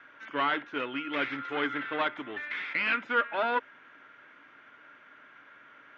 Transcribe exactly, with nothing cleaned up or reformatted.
Subscribe to Elite Legend Toys and Collectibles. Answer all